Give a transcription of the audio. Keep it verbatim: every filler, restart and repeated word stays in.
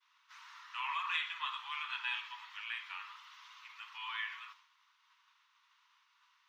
Dollar റേറ്റും അതുപോലെ തന്നെ അല്പം മുകളിലേക്കാണ്. ഇന്നിപ്പോൾ എഴുപത്